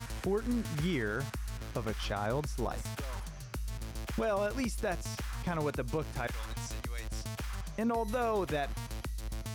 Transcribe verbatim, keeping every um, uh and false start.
important year of a child's life. Well, at least that's kind of what the book title insinuates. And although that